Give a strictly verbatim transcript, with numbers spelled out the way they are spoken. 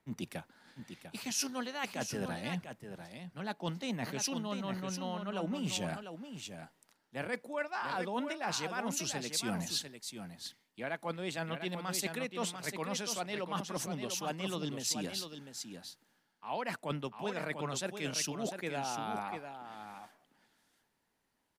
Y Jesús no le da cátedra, ¿eh? ¿eh? No la condena, no Jesús, la condena. No, no, Jesús no, no, no la humilla. No, no la humilla. Le recuerda le a dónde la llevaron sus elecciones. sus elecciones. Y ahora cuando ella no tiene más secretos, no tiene más reconoce secretos, su anhelo reconoce más profundo, su anhelo, del, Mesías. Su anhelo del Mesías. Ahora es cuando puede ahora reconocer cuando puede que en su búsqueda... Que en su búsqueda